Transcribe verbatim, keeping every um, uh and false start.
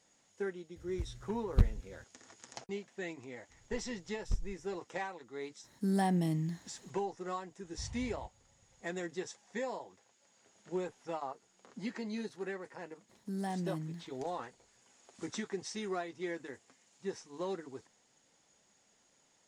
thirty degrees cooler in here. Neat thing here. This is just these little cattle grates. Lemon. Bolted onto the steel, and they're just filled with, uh, you can use whatever kind of Lemon. stuff that you want. But you can see right here, they're just loaded with